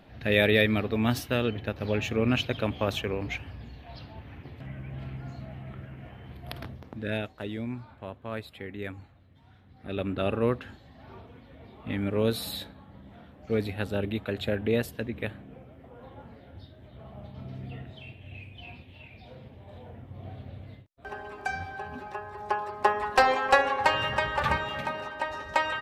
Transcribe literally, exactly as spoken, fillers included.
تیاریای مردم است. البته تا بال شروع نشده کم خواست شروع میشه. در قیوم پاپا استادیوم علمدار رود امروز روز هزارگی کلچر دی است دیگه.